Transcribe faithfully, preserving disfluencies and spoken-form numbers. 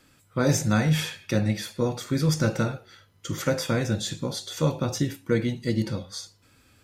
ResKnife can export resource data to flat files and supports third-party plugin editors.